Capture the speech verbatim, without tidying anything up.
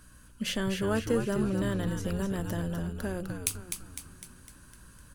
mushanju watezaho munana nizinga n'ataano na mukaaga.